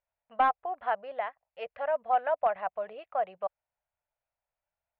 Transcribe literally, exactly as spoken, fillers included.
ବାପୁ ଭାବିଲା ଏଥର ଭଲ ପଢ଼ାପଢ଼ି କରିବ।